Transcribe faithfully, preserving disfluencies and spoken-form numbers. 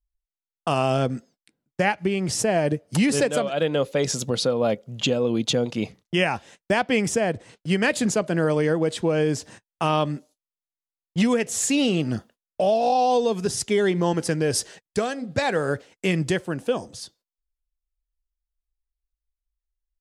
Um, that being said, you said know, something. I didn't know faces were so like jello-y chunky. Yeah. That being said, you mentioned something earlier, which was um, you had seen all of the scary moments in this done better in different films.